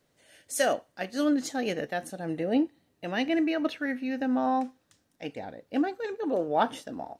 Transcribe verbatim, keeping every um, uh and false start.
So, I just want to tell you that that's what I'm doing. Am I going to be able to review them all? I doubt it. Am I going to be able to watch them all?